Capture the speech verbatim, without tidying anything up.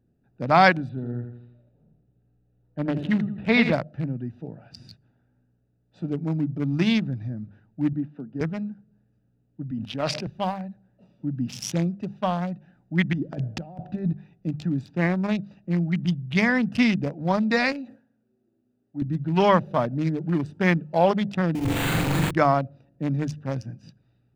that I deserve, and that he would pay that penalty for us, so that when we believe in him, we'd be forgiven, we'd be justified, we'd be sanctified, we'd be adopted into his family, and we'd be guaranteed that one day we'd be glorified, meaning that we will spend all of eternity with God in his presence.